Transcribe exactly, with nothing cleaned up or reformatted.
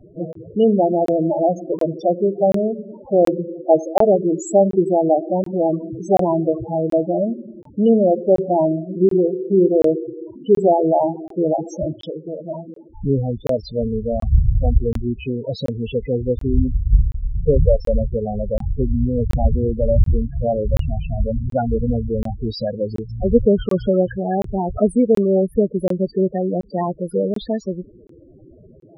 mindenerőmmel ezt tudom segíteni, hogy az eredeti Szent Izsella templom zarándokhely legyen, minél többen vidék hírő Izsella életszentségével. Néhány percben, míg a templom búcsú eszentlése kezdetünk, több percenek jelenleg a több nyolcszáz oldalatunk felolvasásában, Zámbori Magdolna főszervező. Az utolsó soroknál, tehát az idő fél tizenkettő után jött át az olvasás, az